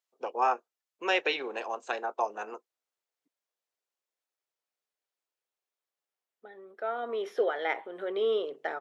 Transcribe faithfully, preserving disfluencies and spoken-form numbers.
แบบว่าไม่ไปอยู่ใน on-site ณ ตอนนั้น มันก็มีส่วนแหละคุณโทนี่ แต่